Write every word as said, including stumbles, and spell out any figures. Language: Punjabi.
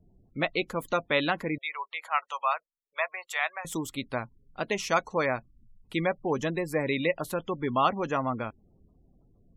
ਮੈਂ ਇੱਕ ਹਫ਼ਤਾ ਪਹਿਲਾਂ ਖਰੀਦੀ ਰੋਟੀ ਖਾਣ ਤੋਂ ਬਾਅਦ ਮੈਂ ਬੇਚੈਨ ਮਹਿਸੂਸ ਕੀਤਾ ਅਤੇ ਸ਼ੱਕ ਹੋਇਆ ਕਿ ਮੈਂ ਭੋਜਨ ਦੇ ਜ਼ਹਿਰੀਲੇ ਅਸਰ ਤੋਂ ਬਿਮਾਰ ਹੋ ਜਾਵਾਂਗਾ।